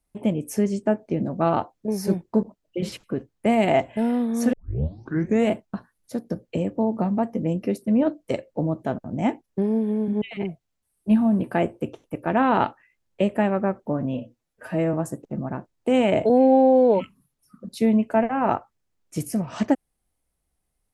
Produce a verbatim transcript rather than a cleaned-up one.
手に通じたっていうのがすっうんごく嬉しくって、うん。うんそれで、あ、ちょっと英語を頑張って勉強してみようって思ったのね。うんうんうん日本に帰ってきてから英会話学校に通わせてもらって、おー、中にから実は二十